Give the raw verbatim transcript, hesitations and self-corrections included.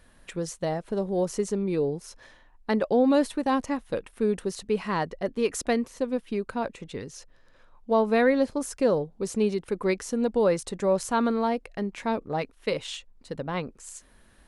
was there for the horses and mules, and almost without effort food was to be had at the expense of a few cartridges, while very little skill was needed for Griggs and the boys to draw salmon-like and trout-like fish to the banks.